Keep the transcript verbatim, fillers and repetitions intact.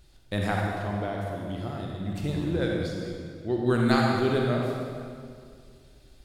and have to come back from behind. And you can't do that in this league. We're, we're not good enough